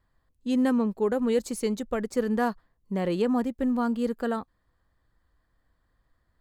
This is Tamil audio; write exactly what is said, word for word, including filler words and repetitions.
இன்னமும் கூட முயற்சி செஞ்சு படிச்சிருந்தா நிறைய மதிப்பெண் வாங்கியிருக்கலாம்.